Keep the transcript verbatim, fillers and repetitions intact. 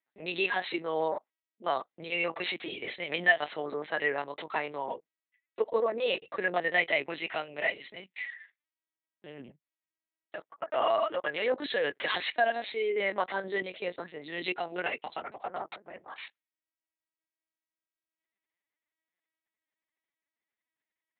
右端の、まあ、ニューヨークシティですね。みんなが想像されるあの都会のところに車でだいたいごじかんぐらいですね。うん。だから、だからニューヨーク州って端から端で、まあ単純に計算してじゅうじかんぐらいかかるのかなと思います。